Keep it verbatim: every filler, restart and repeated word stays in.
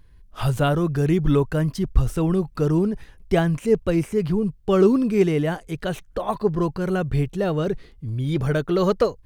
हजारो गरीब लोकांची फसवणूक करून त्यांचे पैसे घेऊन पळून गेलेल्या एका स्टॉक ब्रोकरला भेटल्यावर मी भडकलो होतो.